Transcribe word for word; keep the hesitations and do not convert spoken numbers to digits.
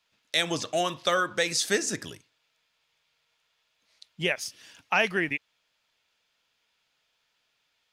and was on third base physically. Yes, I agree with you.